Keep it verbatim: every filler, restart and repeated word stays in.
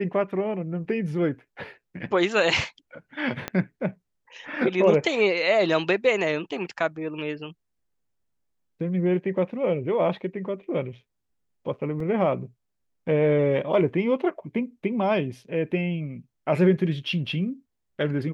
tem quatro anos, não tem dezoito. Pois é. Ele não Ora, tem. É, ele é um bebê, né? Ele não tem muito cabelo mesmo. se não me engano, ele tem quatro anos. Eu acho que ele tem quatro anos. Posso estar lembrando errado. É, olha, tem outra, co- tem, tem mais. É, tem As Aventuras de Tintim. Era um desenho